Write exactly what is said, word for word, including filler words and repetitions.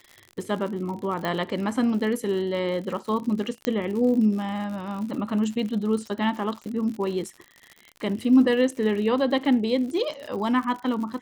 بسبب الموضوع ده، لكن مثلًا مُدرِّس الدراسات، مُدرِّسة العلوم ما كانوش بيدّوا دروس، فكانت علاقتي بيهم كويسة. كان في مُدرِّس للرياضة ده كان بيدّي وأنا حتى لو ما خدت